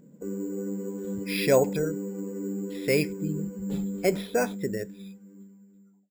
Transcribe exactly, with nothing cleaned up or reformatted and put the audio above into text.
shelter, safety, and sustenance